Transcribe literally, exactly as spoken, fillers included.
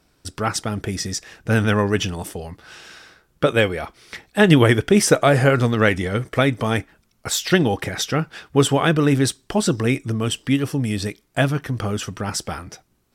brass band pieces than in their original form. But there we are. Anyway, the piece that I heard on the radio, played by a string orchestra, was what I believe is possibly the most beautiful music ever composed for brass band.